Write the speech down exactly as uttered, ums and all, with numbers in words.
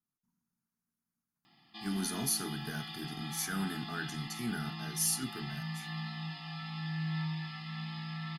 It was also adapted and shown in Argentina as Supermatch.